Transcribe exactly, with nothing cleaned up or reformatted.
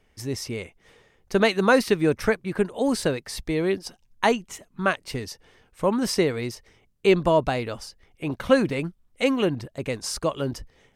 this year. To make the most of your trip, you can also experience eight matches from the series in Barbados, including England against Scotland